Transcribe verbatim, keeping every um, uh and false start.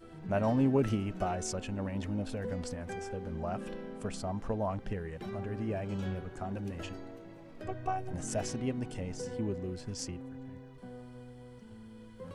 Not only would he, by such an arrangement of circumstances, have been left, for some prolonged period, under the agony of a condemnation, but by the necessity of the case, he would lose his seat for